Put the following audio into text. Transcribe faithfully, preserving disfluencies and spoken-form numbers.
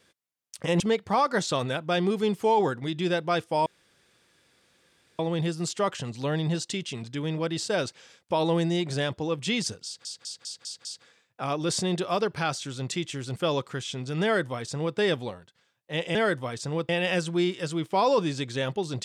and to make progress on that by moving forward. We do that by following his instructions, learning his teachings, doing what he says, following the example of Jesus, uh, listening to other pastors and teachers and fellow Christians and their advice and what they have learned, and, and their advice and what. And as we as we follow these examples and